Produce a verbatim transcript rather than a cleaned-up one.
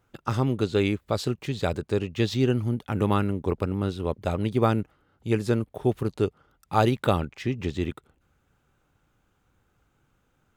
اہم غذٲئی فصل چھِ زیادٕ تر جزیرن ہٕنٛد انڈمان گروپن منٛز وۄپداونہٕ یِوان، ییٚلہِ زن کھوٗپرٕ تہٕ آریکا نٹ چھِ جزیرٕک۔